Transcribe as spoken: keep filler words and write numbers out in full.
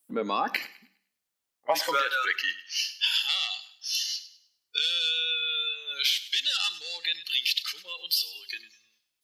Wer mag? Was kommt jetzt, Becky? Haha. Äh, Spinne am Morgen bringt Kummer und Sorgen.